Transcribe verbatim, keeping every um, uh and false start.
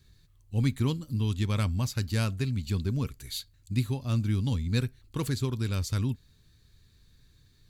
Omicron nos llevará más allá del millón de muertes, dijo Andrew Neumer, profesor de la salud.